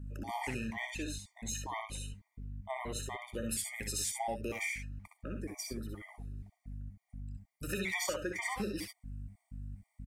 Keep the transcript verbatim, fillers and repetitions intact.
mossy branches and scrubs. Uh, those scrubs demonstrate it's a small bush. I don't think it seems real. But then you saw pictures.